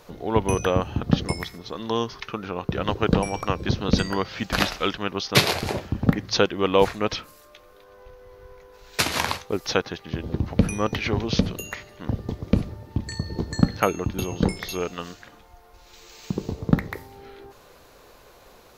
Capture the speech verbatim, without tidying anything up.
Im Urlaub, aber da hatte ich noch was anderes anderes. Konnte ich auch noch die anderen Projekte auch machen. Aber diesmal ist ja nur Feed Beast Ultimate, was dann die Zeit überlaufen wird. Weil zeittechnisch eben problematischer ist und hm. halt noch diese auch so seltenen